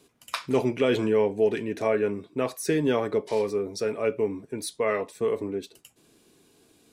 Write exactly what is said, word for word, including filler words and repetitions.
Noch im gleichen Jahr wurde in Italien nach zehnjähriger Pause sein Album "Inspired" veröffentlicht.